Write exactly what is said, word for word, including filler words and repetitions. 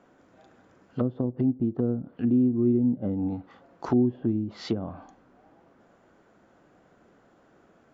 Lots of Pink Peter, Lee Rin, and Khoo Sui Xiao.